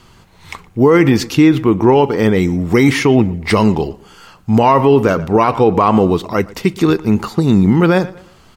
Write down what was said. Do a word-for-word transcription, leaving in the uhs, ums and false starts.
Worried his kids would grow up in a racial jungle. Marveled that Barack Obama was articulate and clean. Remember that?